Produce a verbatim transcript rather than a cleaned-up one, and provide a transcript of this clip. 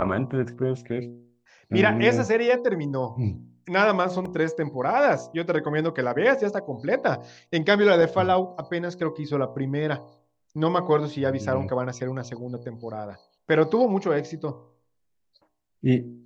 amante de Express, ¿crees? Mira, mm. esa serie ya terminó. Nada más son tres temporadas. Yo te recomiendo que la veas, ya está completa. En cambio, la de Fallout apenas creo que hizo la primera. No me acuerdo si ya avisaron mm. que van a hacer una segunda temporada. Pero tuvo mucho éxito. Y